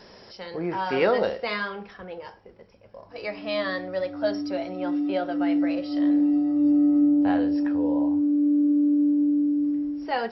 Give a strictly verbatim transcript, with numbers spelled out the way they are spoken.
Well, you feel the it. sound coming up through the table. Put your hand really close to it and you'll feel the vibration. That is cool. So